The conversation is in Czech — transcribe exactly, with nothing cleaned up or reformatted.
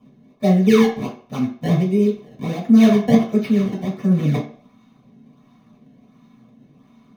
Tehdy, tam tehdy, a jakmile vypet oči, tak jsem viděl.